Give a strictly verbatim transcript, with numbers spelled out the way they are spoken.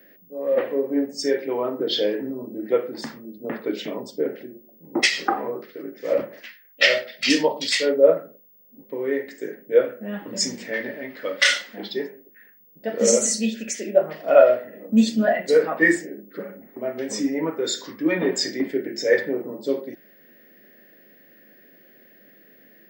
Provinz sehr klar unterscheiden, und ich glaube, das ist noch der Schlanzberg, wir machen selber Projekte, ja, ja, und sind keine Einkäufer, ja. Verstehst? Ich glaube, das ist das Wichtigste überhaupt. Äh, Nicht nur einzukaufen. Das, ich meine, wenn sich jemand als Kulturinitiative bezeichnet und sagt,